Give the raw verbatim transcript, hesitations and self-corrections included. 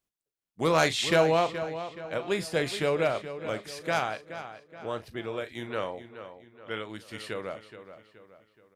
Will I show up? At least I showed up. Like Scott wants me to let you know that at least he showed up.